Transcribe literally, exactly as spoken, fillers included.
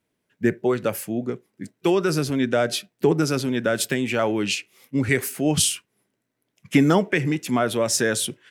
depois da fuga. E todas as unidades, todas as unidades têm já hoje um reforço que não permite mais o acesso